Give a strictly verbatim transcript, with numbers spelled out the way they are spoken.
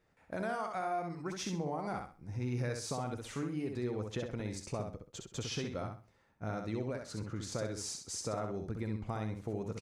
And now um, Richie Mo'unga, he has signed a three-year deal with Japanese club Toshiba. Uh, the All Blacks and Crusaders star will begin playing for the